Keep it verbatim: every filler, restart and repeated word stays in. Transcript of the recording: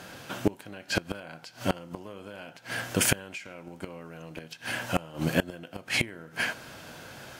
will connect to that. Uh, below that, the fan shroud will go around it, um, and then up here